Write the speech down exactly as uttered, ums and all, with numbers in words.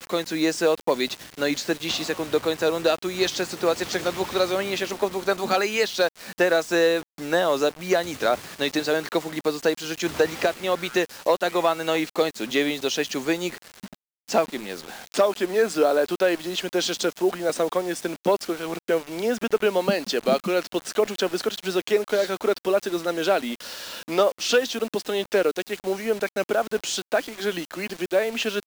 w końcu jest odpowiedź. No i czterdzieści sekund do końca rundy, a tu jeszcze sytuacja trzech na dwóch, która zamieni się szybko w dwóch na dwóch, ale jeszcze teraz e, Neo zabija Nitra. No i tym samym tylko Fugli pozostaje przy życiu, delikatnie obity, otagowany, no i w końcu dziewięć do sześciu wynik. Całkiem niezły. Całkiem niezły, ale tutaj widzieliśmy też jeszcze Fugli na sam koniec ten podskok, który miał w niezbyt dobrym momencie, bo akurat podskoczył, chciał wyskoczyć przez okienko, jak akurat Polacy go znamierzali. No, sześć rund po stronie Tero. Tak jak mówiłem, tak naprawdę przy takiej grze Liquid wydaje mi się, że